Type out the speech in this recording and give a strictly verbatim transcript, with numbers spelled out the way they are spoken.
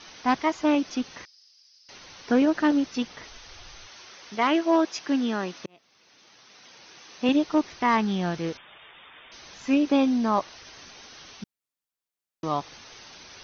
高瀬地区、豊上地区、大宝地区において、ヘリコプターによる水田のを